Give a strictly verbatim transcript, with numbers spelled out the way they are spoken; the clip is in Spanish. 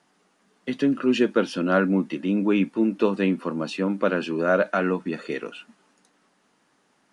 Esto incluye personal multilingüe y puntos de información para ayudar a los viajeros.